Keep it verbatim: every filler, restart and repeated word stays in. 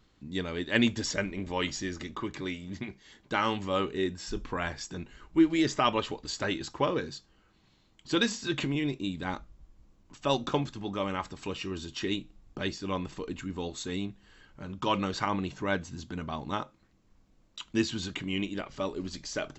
you know, any dissenting voices get quickly downvoted, suppressed, and we, we establish what the status quo is. So this is a community that felt comfortable going after Flusher as a cheat, based on the footage we've all seen, and God knows how many threads there's been about that. This was a community that felt it was acceptable